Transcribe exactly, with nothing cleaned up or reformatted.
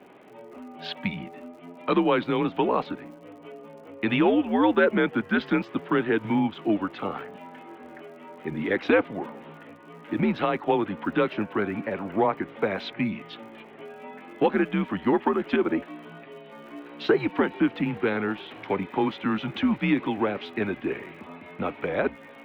Speed, otherwise known as velocity. In the old world, that meant the distance the printhead moves over time. In the X F world, it means high-quality production printing at rocket-fast speeds. What can it do for your productivity? Say you print fifteen banners, twenty posters, and two vehicle wraps in a day. Not bad.